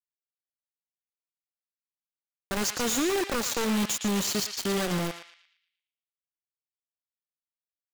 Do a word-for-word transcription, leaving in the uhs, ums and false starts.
Расскажи мне про Солнечную систему.